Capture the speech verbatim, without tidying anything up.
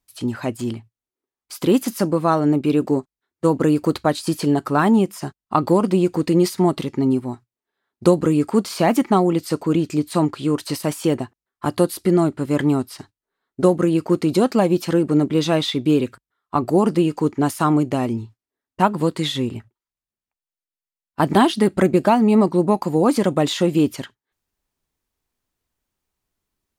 не ходили. Встретятся, бывало, на берегу. Добрый якут почтительно кланяется, а гордый якут и не смотрит на него. Добрый якут сядет на улице курить лицом к юрте соседа, а тот спиной повернется. Добрый якут идет ловить рыбу на ближайший берег, а гордый якут на самый дальний. Так вот и жили. Однажды пробегал мимо глубокого озера большой ветер.